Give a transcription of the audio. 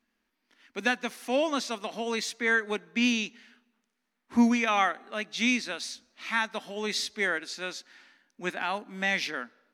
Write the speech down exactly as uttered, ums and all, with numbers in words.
But that the fullness of the Holy Spirit would be who we are. Like Jesus had the Holy Spirit, it says, without measure.